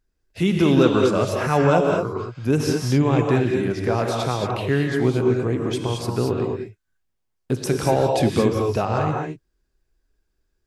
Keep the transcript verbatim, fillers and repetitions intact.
He delivers us. However, this new identity as God's child carries with it a great responsibility. It's a call to both die